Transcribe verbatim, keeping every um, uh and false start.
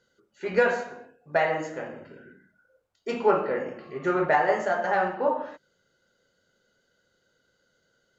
figures balance करने के लिए, इक्वल करने के लिए, जो भी बैलेंस आता है उनको